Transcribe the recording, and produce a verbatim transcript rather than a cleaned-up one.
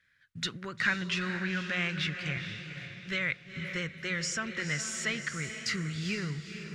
what kind of jewelry or bags you carry. There, there, there's something that's sacred to you